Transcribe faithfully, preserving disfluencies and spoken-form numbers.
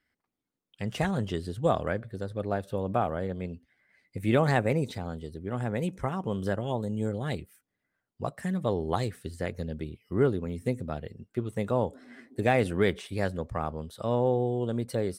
and challenges as well, right? Because that's what life's all about, right? I mean, if you don't have any challenges, if you don't have any problems at all in your life, what kind of a life is that going to be? Really, when you think about it, people think, oh, the guy is rich, he has no problems. Oh, let me tell you,